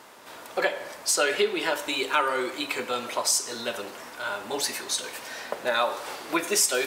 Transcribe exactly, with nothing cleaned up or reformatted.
Okay, so here we have the Arrow EcoBurn Plus eleven uh, multi-fuel stove. Now, with this stove,